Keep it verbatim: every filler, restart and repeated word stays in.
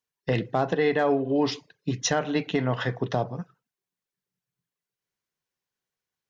El padre era August y Charlie quien lo ejecutaba.